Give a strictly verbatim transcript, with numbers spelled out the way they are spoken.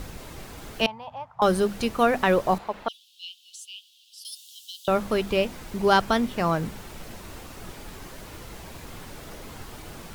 এনে এক অযুক্তিকৰ আৰু অসফল উপায় হৈছে ভাতৰ সৈতে গুৱাপান সেৱন।